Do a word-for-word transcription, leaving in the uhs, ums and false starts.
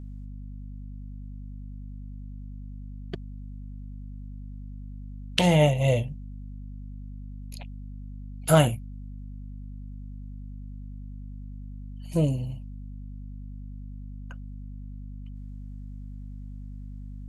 ええ、ええ、はい。うん。